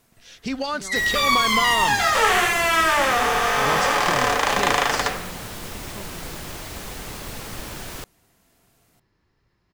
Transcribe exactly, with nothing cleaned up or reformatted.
He wants to kill my mom. He wants to kill my kids.